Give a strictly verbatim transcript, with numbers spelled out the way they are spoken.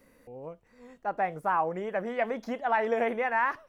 โอ้จะแต่งเสาร์นี้แต่พี่ยังไม่คิดอะไรเลยเนี่ยนะ